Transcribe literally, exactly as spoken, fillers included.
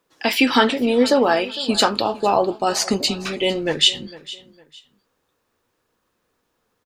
A few hundred meters away, he jumped off while the bus continued in motion.